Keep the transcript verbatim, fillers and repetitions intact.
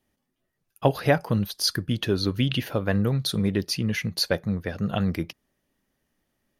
Auch Herkunftsgebiete sowie die Verwendung zu medizinischen Zwecken werden angegeben.